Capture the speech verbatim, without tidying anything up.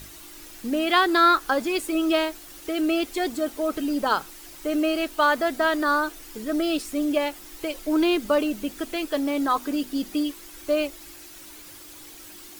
मेरा नांऽ अजय सिंह ऐ ते में झज्जर कोटली दा ते मेरे फादर दा नांऽ रमेश सिंह ऐ ते उ'नें बड़ी दिक्कतें कन्नै नौकरी कीती ते